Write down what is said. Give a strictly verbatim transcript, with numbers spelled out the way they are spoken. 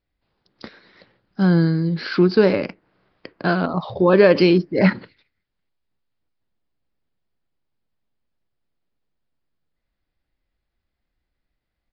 嗯，赎罪，呃，活着这一些。